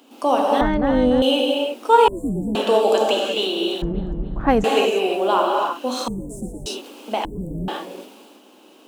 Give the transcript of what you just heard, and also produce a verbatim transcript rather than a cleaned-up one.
ก่อนหน้านี้ก็เห็นตัวปกติดีใครจะไปรู้ล่ะว่าเขาแบบนั้น